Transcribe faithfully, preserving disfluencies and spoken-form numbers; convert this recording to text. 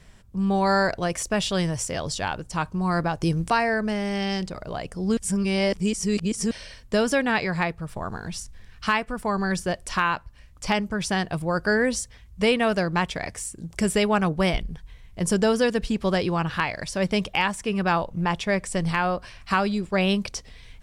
more like, especially in the sales job, talk more about the environment or like losing it. Those are not your high performers. High performers, that top ten percent of workers, they know their metrics because they want to win. And so those are the people that you want to hire. So I think asking about metrics and how, how you ranked